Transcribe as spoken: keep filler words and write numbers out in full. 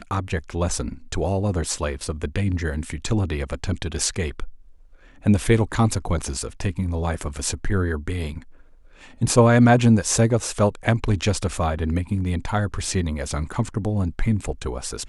object lesson to all other slaves of the danger and futility of attempted escape, and the fatal consequences of taking the life of a superior being, and so I imagine that Sagoths felt amply justified in making the entire proceeding as uncomfortable and painful to us as